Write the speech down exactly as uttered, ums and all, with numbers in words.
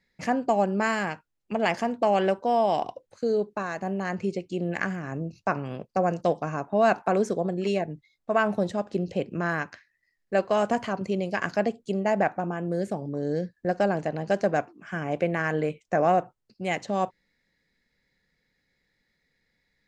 ขั้นตอนมากมันหลายขั้นตอนแล้วก็คือป่านานๆทีจะกินอาหารฝั่งตะวันตกอะค่ะเพราะว่าปารู้สึกว่ามันเลี่ยนเพราะบางคนชอบกินเผ็ดมากแล้วก็ถ้าทำทีนึงก็อ่ะก็ได้กินได้แบบประมาณมื้อสองมื้อแล้วก็หลังจากนั้นก็จะแบบหายไปนานเลยแต่ว่าแบบเนี่ยชอบ